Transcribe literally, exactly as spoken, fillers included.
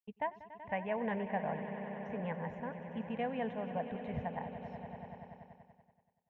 Traieu una mica d'oli, si n'hi ha massa, i tireu-hi els ous batuts i salats.